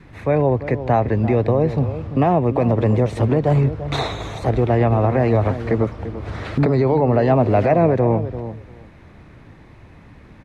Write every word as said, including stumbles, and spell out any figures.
Fuego, que está prendido todo eso. Nada, pues cuando prendió el soplete y pff, salió la llama barrera y que, que me llegó como la llama en la cara, pero